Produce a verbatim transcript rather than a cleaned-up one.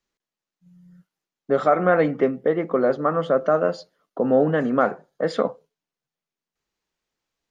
dejarme a la intemperie con las manos atadas como un animal, ¿ eso?